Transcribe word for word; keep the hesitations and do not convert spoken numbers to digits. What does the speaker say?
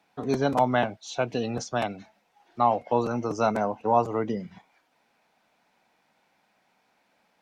"Is an omen," said the Englishman, now closing the journal he was reading.